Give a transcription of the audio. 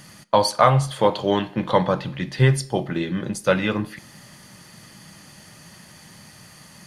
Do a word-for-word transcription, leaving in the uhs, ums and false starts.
Aus Angst vor drohenden Kompatibilitätsproblemen installieren viele